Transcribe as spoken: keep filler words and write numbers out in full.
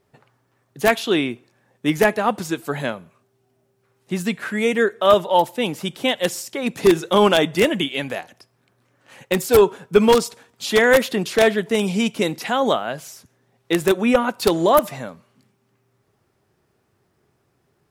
It's actually the exact opposite for him. He's the creator of all things. He can't escape his own identity in that. And so the most cherished and treasured thing he can tell us is that we ought to love him.